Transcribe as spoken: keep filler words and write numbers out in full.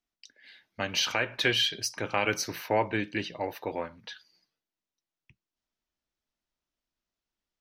Mein Schreibtisch ist geradezu vorbildlich aufgeräumt.